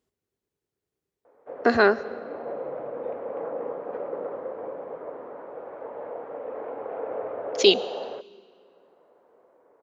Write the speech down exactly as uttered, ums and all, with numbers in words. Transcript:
Ajá. Sí.